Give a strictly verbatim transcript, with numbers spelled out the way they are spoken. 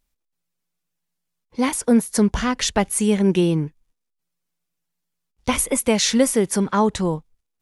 Lass uns zum Park spazieren gehen. Das ist der Schlüssel zum Auto.